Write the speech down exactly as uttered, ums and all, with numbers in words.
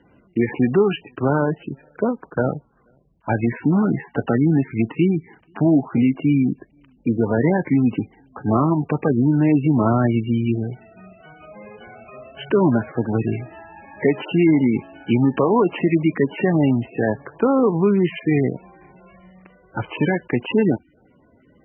Если дождь плачет, кап-кап, а весной с тополиных ветвей пух летит, и говорят люди, к нам тополиная зима явилась. Что у нас во дворе? Качели, и мы по очереди качаемся, кто выше. А вчера к качелям